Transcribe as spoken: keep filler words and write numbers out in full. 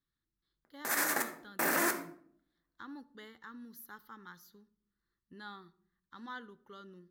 Ke amu motan amu pe amu safa masu na amu alu klonu